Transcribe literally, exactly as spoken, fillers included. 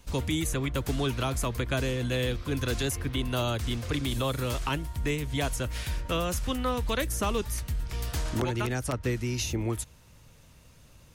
Copiii se uită cu mult drag sau pe care le îndrăgesc din, din primii lor ani de viață. Spun corect? Salut! Bună dimineața, Teddy, și mulțumesc!